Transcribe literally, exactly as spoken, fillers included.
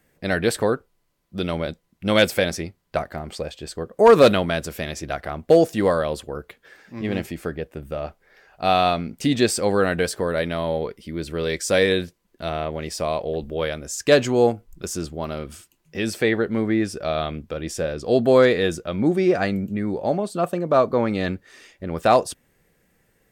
in our Discord, the Nomad, nomads fantasy dot com slash Discord, or the nomads of fantasy dot com. Both U R Ls work, mm-hmm. even if you forget the the. Um, Tejas over in our Discord, I know he was really excited uh, when he saw Old Boy on the schedule. This is one of his favorite movies, um, but he says, Old Boy is a movie I knew almost nothing about going in, and without